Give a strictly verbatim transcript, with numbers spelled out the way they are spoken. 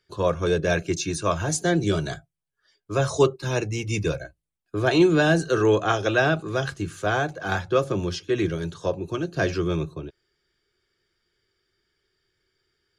کارها یا درک چیزها هستند یا نه و خود تردیدی دارن و این وضع رو اغلب وقتی فرد اهداف مشکلی رو انتخاب میکنه تجربه میکنه.